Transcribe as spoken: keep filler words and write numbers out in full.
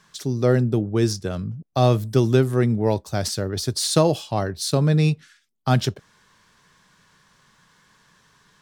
to learn the wisdom of delivering world-class service. It's so hard. So many entrepreneurs